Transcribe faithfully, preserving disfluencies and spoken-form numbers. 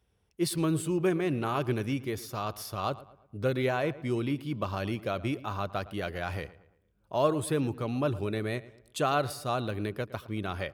اس منصوبے میں ناگ ندی کے ساتھ ساتھ دریائے پیولی کی بحالی کا بھی احاطہ کیا گیا ہے اور اسے مکمل ہونے میں چار سال لگنے کا تخمینہ ہے۔